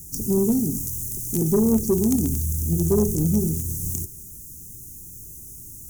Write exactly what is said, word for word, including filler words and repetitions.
to come back, a door to wait, and a door from him.